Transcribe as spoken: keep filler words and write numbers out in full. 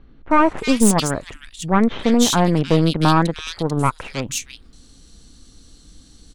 Price is moderate, one shilling only being demanded for the luxury.